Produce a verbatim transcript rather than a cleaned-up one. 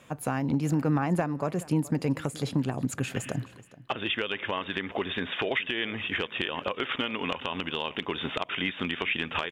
sein in diesem gemeinsamen Gottesdienst mit den christlichen Glaubensgeschwistern? Also ich werde quasi dem Gottesdienst vorstehen. Ich werde hier eröffnen und auch dann wieder den Gottesdienst abschließen und die verschiedenen Teile